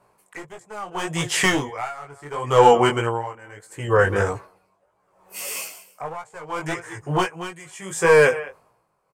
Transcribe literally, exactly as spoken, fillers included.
If it's not Wendy Choo, I honestly don't know what women are on N X T right now. I watched that Wendy. Wendy Choo said